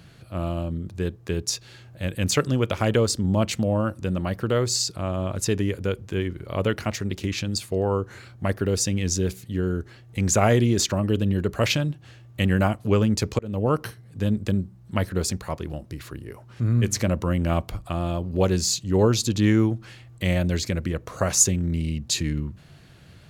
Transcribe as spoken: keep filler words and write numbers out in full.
Um, that that and, and certainly with the high dose, much more than the microdose. Uh, I'd say the, the the other contraindications for microdosing is if your anxiety is stronger than your depression and you're not willing to put in the work, then then microdosing probably won't be for you. Mm. It's going to bring up uh, what is yours to do, and there's going to be a pressing need to